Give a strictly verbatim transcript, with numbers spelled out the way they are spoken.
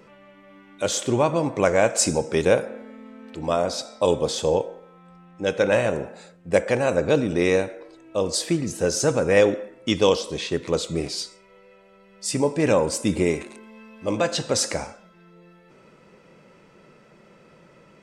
Es trobaven plegats Simó Pere, Tomàs el Bessó, Natanael de Canà de Galilea, els fills de Zebedeu i dos deixebles més. Simó Pere els digué: «Me'n vaig a pescar».